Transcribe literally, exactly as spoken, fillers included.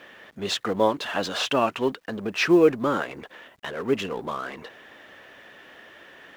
Miss Grammont has a startled and matured mind, an original mind.